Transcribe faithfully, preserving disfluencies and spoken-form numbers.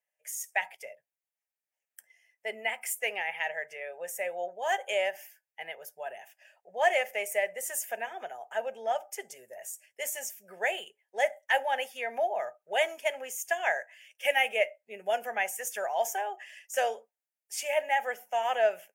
expected. The next thing I had her do was say, well, what if, and it was what if, what if they said, this is phenomenal. I would love to do this. This is great. Let, I want to hear more. When can we start? Can I get, you know, one for my sister also? So she had never thought of